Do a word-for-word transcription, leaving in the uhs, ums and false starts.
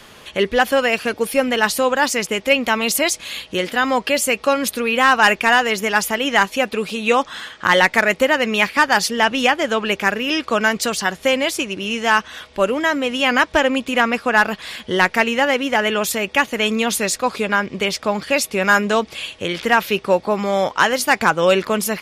El plazo de ejecución de las obras es de treinta meses y el tramo que se construirá abarcará desde la salida hacia Trujillo a la carretera de Miajadas. La vía de doble carril con anchos arcenes y dividida por una mediana permitirá mejorar la calidad de vida de los cacereños, descongestionando el tráfico, como ha destacado el consejero